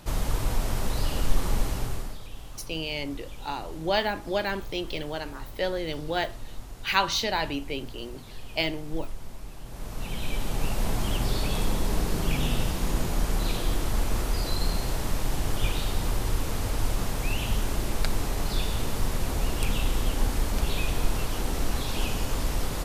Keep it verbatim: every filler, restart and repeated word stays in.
Understand uh, what I'm what I'm thinking and what am I feeling and what how should I be thinking and what.